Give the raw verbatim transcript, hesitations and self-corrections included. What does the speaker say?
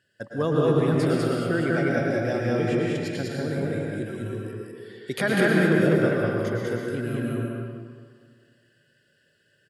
Well, the advances of hearing about the evaluation is kind of funny, you know. It kind of made me a little bit about the trip, you know.